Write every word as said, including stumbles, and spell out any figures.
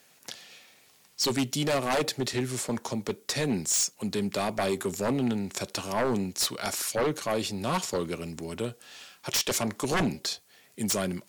Sowie Dienereit mit Hilfe von Kompetenz und dem dabei gewonnenen Vertrauen zu erfolgreichen Nachfolgerinnen wurde, hat Stefan Grund in seinem